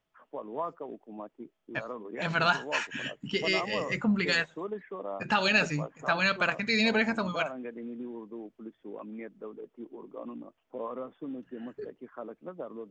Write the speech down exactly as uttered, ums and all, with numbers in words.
Bueno, waka ukumati. Es verdad. Que, eh, es complicado. Está buena, sí. Está buena. Para gente que tiene pareja está muy buena.